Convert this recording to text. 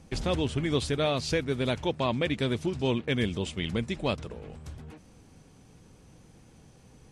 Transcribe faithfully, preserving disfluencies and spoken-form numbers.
Estados Unidos será sede de la Copa América de Fútbol en el dos mil veinticuatro.